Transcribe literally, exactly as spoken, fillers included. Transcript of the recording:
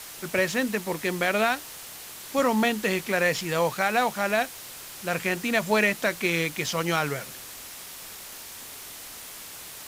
el presente, porque en verdad fueron mentes esclarecidas. Ojalá, ojalá la Argentina fuera esta que, que soñó Alberto.